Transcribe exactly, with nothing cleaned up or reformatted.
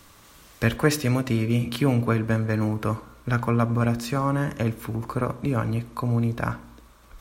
Per questi motivi chiunque è il benvenuto, la collaborazione è il fulcro di ogni comunità.